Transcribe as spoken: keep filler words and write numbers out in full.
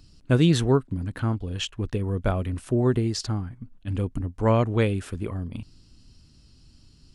Now these workmen accomplished what they were about in four days' time, and opened a broad way for the army.